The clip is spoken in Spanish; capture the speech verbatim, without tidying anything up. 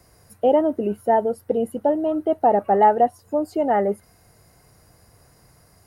Eran utilizados principalmente para palabras funcionales.